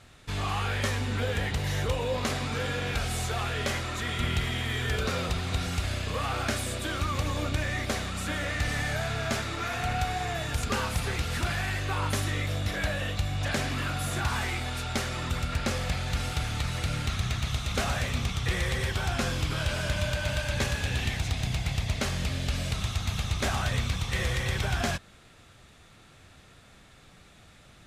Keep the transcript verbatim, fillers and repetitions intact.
Ein Blick und er zeigt dir, was du nicht sehen willst. Was dich quält, was dich killt, denn er zeigt dein Ebenbild. Dein Ebenbild.